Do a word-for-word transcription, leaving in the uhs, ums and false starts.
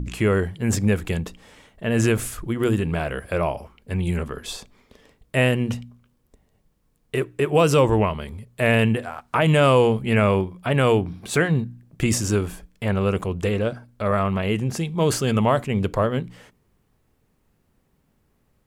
insecure, insignificant, and as if we really didn't matter at all in the universe. And it it was overwhelming. And I know, you know, I know certain pieces of analytical data around my agency, mostly in the marketing department.